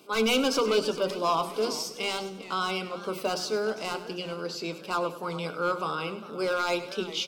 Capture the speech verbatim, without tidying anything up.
My name is Elizabeth Loftus, and I am a professor at the University of California, Irvine, where I teach